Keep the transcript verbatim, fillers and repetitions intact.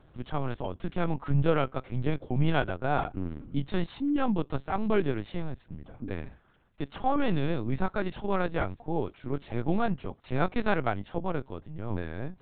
그 차원에서 어떻게 하면 근절할까 굉장히 고민하다가 음. 이천십 년부터 쌍벌제를 시행했습니다. 네. 처음에는 의사까지 처벌하지 않고 주로 제공한 쪽, 제약회사를 많이 처벌했거든요. 네.